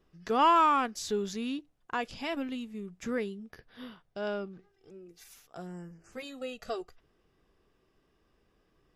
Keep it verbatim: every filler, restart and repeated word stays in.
God, Susie, I can't believe you drink um uh freeway Coke.